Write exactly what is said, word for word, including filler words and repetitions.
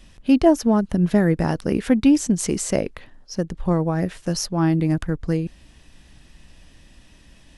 "He does want them very badly, for decency's sake," said the poor wife, thus winding up her plea.